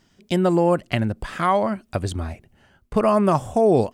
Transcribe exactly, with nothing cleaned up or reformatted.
in the Lord and in the power of his might. Put on the whole